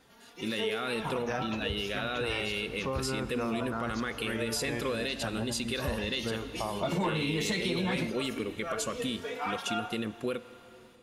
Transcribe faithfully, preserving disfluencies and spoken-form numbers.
Y la llegada de Trump y la llegada del presidente Mulino en Panamá, que es de centro derecha, no es ni siquiera de derecha. Eh, oye, pero ¿qué pasó aquí? Los chinos tienen puertas